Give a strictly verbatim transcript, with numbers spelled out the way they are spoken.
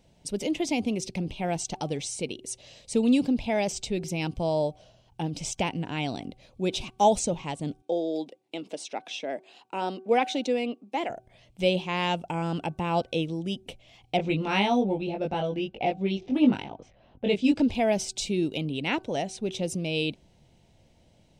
So what's interesting, I think, is to compare us to other cities. So when you compare us, to example, um, to Staten Island, which also has an old infrastructure, um, we're actually doing better. They have um, about a leak every mile, where we have about a leak every three miles. But if you compare us to Indianapolis, which has made